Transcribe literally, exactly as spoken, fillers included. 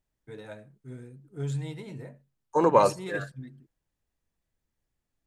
Böyle yani ö- özneyi değil de Onu nesneyi bazlı yani. eleştirmek.